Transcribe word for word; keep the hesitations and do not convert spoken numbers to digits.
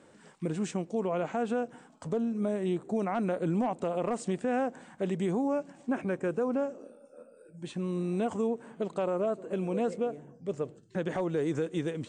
ما نجموش نقولوا على حاجه قبل ما يكون عندنا المعطى الرسمي فيها اللي به هو نحن كدوله باش ناخذوا القرارات المناسبه بالضبط. بحول الله اذا اذا